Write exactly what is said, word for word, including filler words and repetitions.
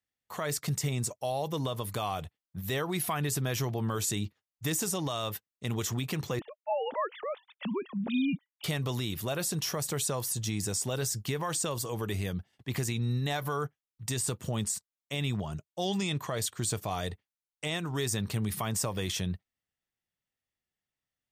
Christ contains all the love of God. There we find his immeasurable mercy. This is a love in which we can place all of our trust and which we can believe. Let us entrust ourselves to Jesus. Let us give ourselves over to him because he never disappoints anyone. Only in Christ crucified and risen can we find salvation.